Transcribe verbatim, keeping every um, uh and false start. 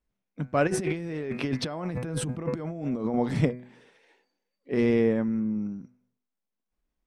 Parece que, es de- que el chabón está en su propio mundo, como que... eh,